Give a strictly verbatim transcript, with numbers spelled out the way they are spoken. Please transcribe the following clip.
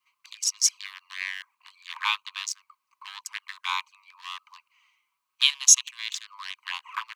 pieces here and there, and you have the best goaltender backing you up. Like, in a situation like that, how much